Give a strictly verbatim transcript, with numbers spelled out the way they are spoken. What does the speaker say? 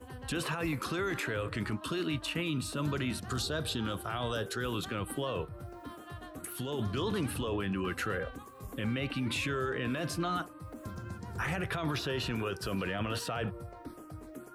Just how you clear a trail can completely change somebody's perception of how that trail is going to flow. Flow, building flow into a trail and making sure, and that's not, I had a conversation with somebody, I'm going to side